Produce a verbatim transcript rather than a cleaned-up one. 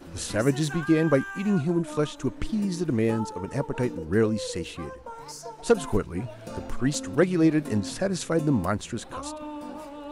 The savages began by eating human flesh to appease the demands of an appetite rarely satiated. Subsequently, the priest regulated and satisfied the monstrous custom.